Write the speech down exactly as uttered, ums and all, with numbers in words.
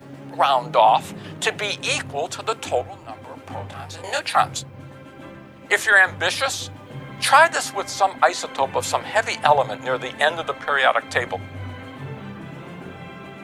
round off, to be equal to the total number of protons and neutrons. If you're ambitious, try this with some isotope of some heavy element near the end of the periodic table.